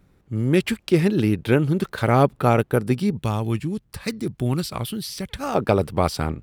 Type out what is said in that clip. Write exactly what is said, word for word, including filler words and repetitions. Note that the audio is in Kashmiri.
مےٚ چھ کینٛہن لیڈرن ہنٛد خراب کارکردگی باوجود تھدِ بونس آسن سیٹھاہ غلط باسان۔